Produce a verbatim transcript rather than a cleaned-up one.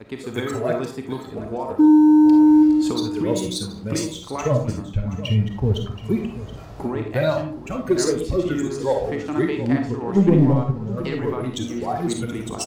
That gives a very realistic look in the water. So the three D bleach glides. Time to change course complete. Great action. Very easy to use. Fish on a bait caster or spinning rod. Everybody can use three D bleach glides.